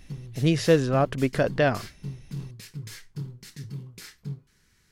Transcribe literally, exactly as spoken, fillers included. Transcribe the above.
and he says it ought to be cut down.